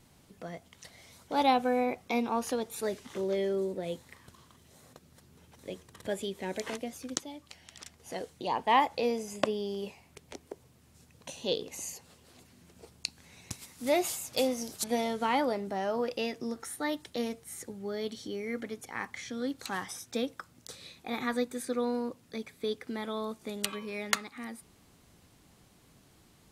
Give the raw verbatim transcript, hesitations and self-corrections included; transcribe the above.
but whatever. And also it's like blue, like like fuzzy fabric, I guess you could say. So yeah, that is the case. This is the violin bow. It looks like it's wood here, but it's actually plastic. And it has like this little like fake metal thing over here, and then it has